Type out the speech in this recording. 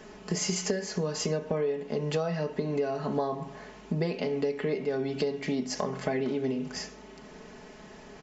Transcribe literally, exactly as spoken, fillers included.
The sisters, who are Singaporean, enjoy helping their mom bake and decorate their weekend treats on Friday evenings.